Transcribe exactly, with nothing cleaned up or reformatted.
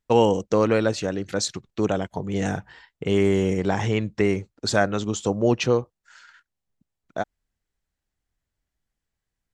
todo, todo lo de la ciudad, la infraestructura, la comida, eh, la gente, o sea, nos gustó mucho.